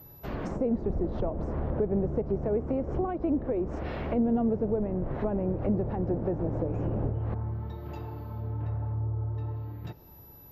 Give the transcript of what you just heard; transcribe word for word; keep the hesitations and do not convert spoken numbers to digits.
seamstresses shops within the city, so we see a slight increase in the numbers of women running independent businesses.